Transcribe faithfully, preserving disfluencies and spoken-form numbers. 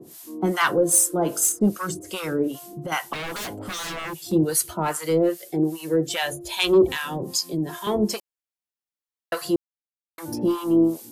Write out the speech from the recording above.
And that was like super scary that all that time he was positive and we were just hanging out in the home together. He was maintaining